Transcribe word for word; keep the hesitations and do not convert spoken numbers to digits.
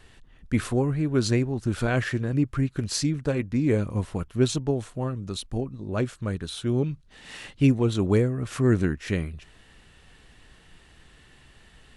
Before he was able to fashion any preconceived idea of what visible form this potent life might assume, he was aware of further change.